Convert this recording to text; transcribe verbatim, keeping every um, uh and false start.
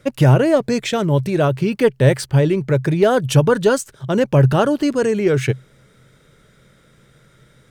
મેં ક્યારેય અપેક્ષા નહોતી રાખી કે ટેક્સ ફાઇલિંગ પ્રક્રિયા જબરજસ્ત અને પડકારોથી ભરેલી હશે.